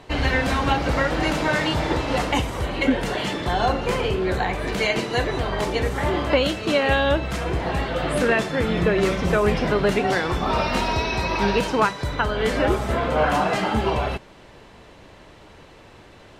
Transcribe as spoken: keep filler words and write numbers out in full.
Let her know about the birthday party. Okay, relax. Daddy, let her know. We'll get it ready. Thank you. So that's where you go. You have to go into the living room. And you get to watch television.